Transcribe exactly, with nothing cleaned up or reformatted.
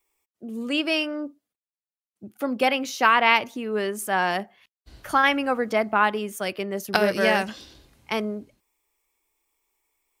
leaving from getting shot at. He was uh, climbing over dead bodies, like in this river. Uh, yeah. And